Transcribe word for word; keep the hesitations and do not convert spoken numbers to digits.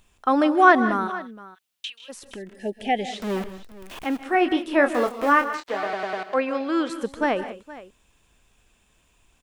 Only one, Ma, she whispered coquettishly. And pray be careful of Blackstone, or you'll lose the plate.